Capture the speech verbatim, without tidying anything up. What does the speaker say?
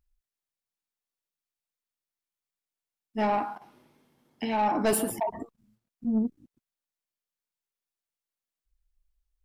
Ja, ja, aber es ist halt, mhm.